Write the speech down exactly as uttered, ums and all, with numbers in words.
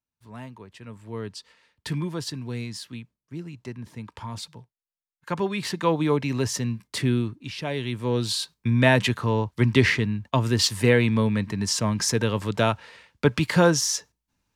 of language and of words to move us in ways we really didn't think possible. A couple of weeks ago, we already listened to Ishai Rivo's magical rendition of this very moment in his song Seder Avodah, but because